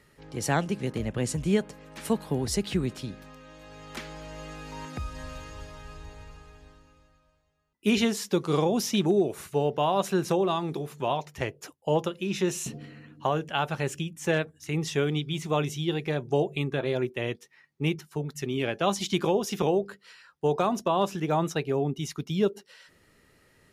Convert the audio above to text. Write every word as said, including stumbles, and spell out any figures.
Die Sendung wird Ihnen präsentiert von Co Security. Ist es der grosse Wurf, wo Basel so lange darauf gewartet hat? Oder ist es halt einfach eine Skizze, sind es schöne Visualisierungen, die in der Realität nicht funktionieren? Das ist die grosse Frage, die ganz Basel, die ganze Region diskutiert.